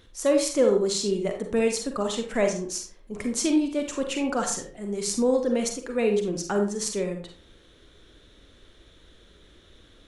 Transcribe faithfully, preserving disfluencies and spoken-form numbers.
So still was she that the birds forgot her presence, and continued their twittering gossip and their small domestic arrangements undisturbed.